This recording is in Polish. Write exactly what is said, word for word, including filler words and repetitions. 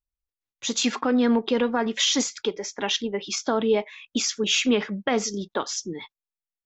Przeciwko niemu kierowali wszystkie te straszliwe historie i swój śmiech bezlitosny.